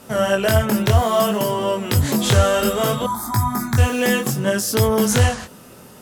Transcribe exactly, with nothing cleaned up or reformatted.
علمدارم شرق بخون دلت نسوزه